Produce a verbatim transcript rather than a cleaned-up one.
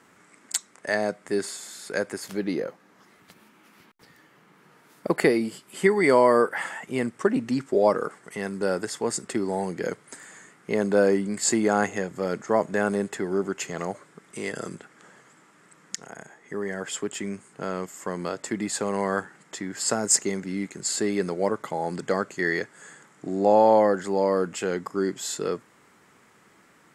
at this at this video. Okay, here we are in pretty deep water, and uh, this wasn't too long ago. And uh, you can see I have uh, dropped down into a river channel, and uh, here we are switching uh, from uh, two D sonar to side scan view. You can see in the water column, the dark area, large, large uh, groups of